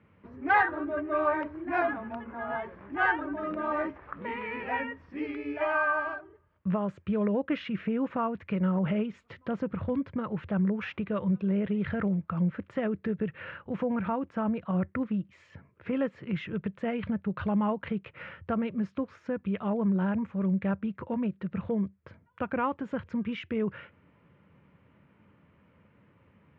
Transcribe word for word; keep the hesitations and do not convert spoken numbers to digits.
Nevermore, nevermore, nevermore, wir entziehen. Was biologische Vielfalt genau heisst, das überkommt man auf dem lustigen und lehrreichen Rundgang erzählt über, auf unterhaltsame Art und Weise. Vieles ist überzeichnet und klamaukig, damit man es draussen bei allem Lärm vor der Umgebung auch mitbekommt. Da geraten sich zum Beispiel